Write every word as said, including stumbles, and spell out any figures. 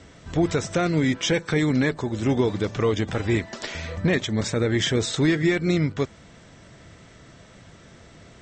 puta stanu i čekaju nekog drugog da prođe prvi. Nećemo sada više o sujevjernim